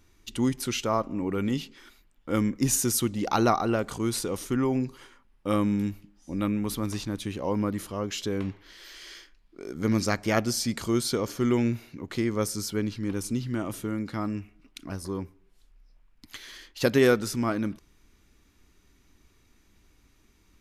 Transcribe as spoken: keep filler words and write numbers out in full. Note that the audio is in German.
durchzustarten oder nicht. Ähm, ist es so die aller, allergrößte Erfüllung? Ähm, und dann muss man sich natürlich auch immer die Frage stellen, wenn man sagt, ja, das ist die größte Erfüllung, okay, was ist, wenn ich mir das nicht mehr erfüllen kann? Also, ich hatte ja das mal in einem